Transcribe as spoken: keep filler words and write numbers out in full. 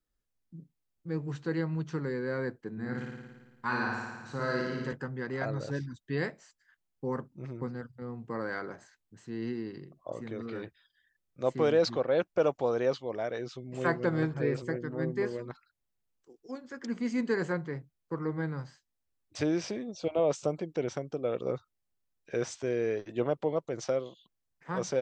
Me gustaría mucho la idea de tener alas. O sea, intercambiaría, no sé, Alas. los pies por Ujú. ponerme un par de alas. Así, Ok, sin ok. duda. No Sí, sí, podrías sí. correr, pero podrías volar. Es muy bueno. Exactamente, Es muy, muy, exactamente. muy Es bueno. un, un sacrificio interesante, por lo menos. Sí, sí, sí, suena bastante interesante, la verdad. Este, yo me pongo a pensar, o Ajá, sea,